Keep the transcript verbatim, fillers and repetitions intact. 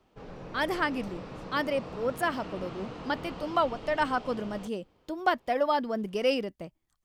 ಅದ್ ಹಾಗಿರ್ಲಿ, ಆದ್ರೆ ಪ್ರೋತ್ಸಾಹ ಕೊಡೋದು ಮತ್ತೆ ತುಂಬಾ ಒತ್ತಡ ಹಾಕೋದ್ರ ಮಧ್ಯೆ ತುಂಬಾ ತೆಳುವಾದ್ ಒಂದ್ ಗೆರೆ ಇರತ್ತೆ.